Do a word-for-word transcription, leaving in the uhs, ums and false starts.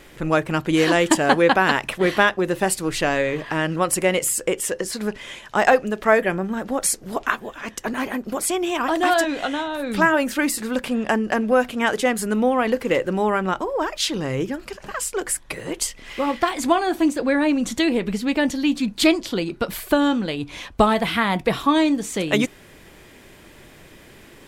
and woken up a year later. We're back. We're back with the festival show, and once again, it's it's, it's sort of. A, I opened the programme. I'm like, what's what? what I, I, I, what's in here? I, I know. I, have to, I know. Ploughing through, sort of looking and, and working out the gems. And the more I look at it, the more I'm like, oh, actually, that looks good. Well, that is one of the things that we're aiming to do here, because we're going to lead you gently but firmly by the hand behind the scenes. Are you-